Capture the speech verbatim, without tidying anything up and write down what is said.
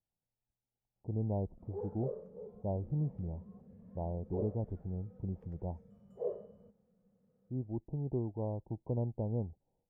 그는 나를 지키시고 나의 힘이시며 나의 노래가 되시는 분이십니다. 이 모퉁이 돌과 굳건한 땅은